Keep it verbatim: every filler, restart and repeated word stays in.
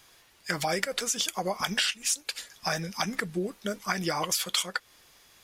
Er weigerte sich aber anschließend, einen angebotenen Einjahresvertrag